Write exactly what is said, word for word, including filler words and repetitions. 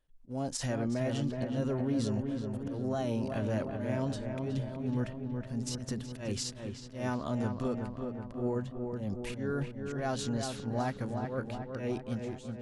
once have imagined another reason for the laying of that round, good-humored, contented face down on the book board in pure drowsiness from lack of work day interest.